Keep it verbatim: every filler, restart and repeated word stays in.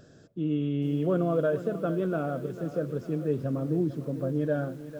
Y bueno, agradecer también la presencia del presidente de Yamandú y su compañera